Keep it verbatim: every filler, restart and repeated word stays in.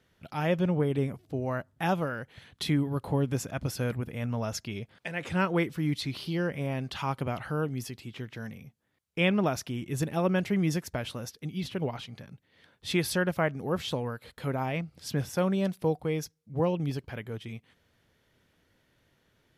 I have been waiting forever to record this episode with Anne Mileski, and I cannot wait for you to hear Anne talk about her music teacher journey. Anne Mileski is an elementary music specialist in Eastern Washington. She is certified in Orff Schulwerk, Kodály, Smithsonian Folkways, World Music Pedagogy,